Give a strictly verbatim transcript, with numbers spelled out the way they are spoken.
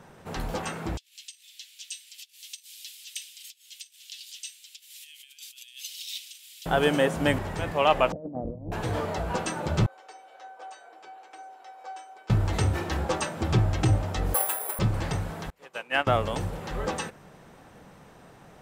अभी मैं इसमें थोड़ा बटर डाल रहा हूँ। धनिया डाल रहा हूँ।